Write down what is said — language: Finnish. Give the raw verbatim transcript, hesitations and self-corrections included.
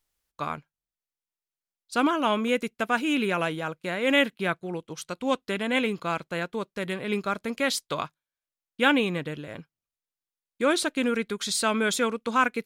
mukaan. Samalla on mietittävä hiilijalanjälkeä, energiakulutusta, tuotteiden elinkaarta ja tuotteiden elinkaarten kestoa ja niin edelleen. Joissakin yrityksissä on myös jouduttu